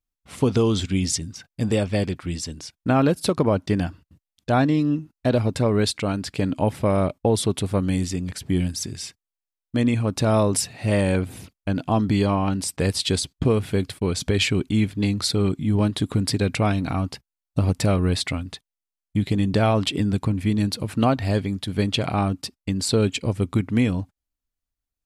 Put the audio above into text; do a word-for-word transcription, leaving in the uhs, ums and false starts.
for those reasons, and they are valid reasons. Now let's talk about dinner. Dining at a hotel restaurant can offer all sorts of amazing experiences. Many hotels have an ambiance that's just perfect for a special evening, so you want to consider trying out the hotel restaurant. You can indulge in the convenience of not having to venture out in search of a good meal.